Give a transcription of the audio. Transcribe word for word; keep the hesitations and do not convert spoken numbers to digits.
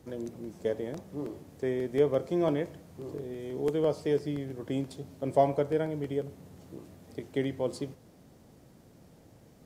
कह रहे हैं तो they are working on it ਉਹਦੇ ਵਾਸਤੇ ਅਸੀਂ ਰੂਟੀਨ 'ਚ ਕਨਫਰਮ ਕਰਦੇ ਰਾਂਗੇ ਮੀਡੀਆ ਨੂੰ ਕਿ ਕਿਹੜੀ ਪਾਲਿਸੀ